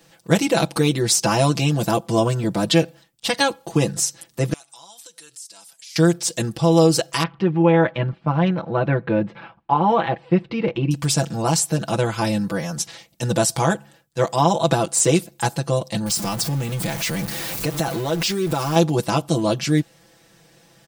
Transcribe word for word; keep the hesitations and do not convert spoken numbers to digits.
Ready to upgrade your style game without blowing your budget? Check out Quince. They've got all the good stuff, shirts and polos, activewear, and fine leather goods, all at fifty to eighty percent less than other high-end brands. And the best part? They're all about safe, ethical, and responsible manufacturing. Get that luxury vibe without the luxury.